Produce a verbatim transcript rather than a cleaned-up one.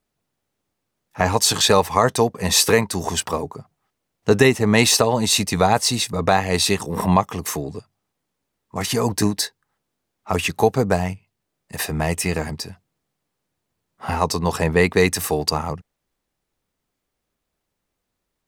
Hij had zichzelf hardop en streng toegesproken. Dat deed hij meestal in situaties waarbij hij zich ongemakkelijk voelde. Wat je ook doet, houd je kop erbij en vermijd die ruimte. Hij had het nog geen week weten vol te houden.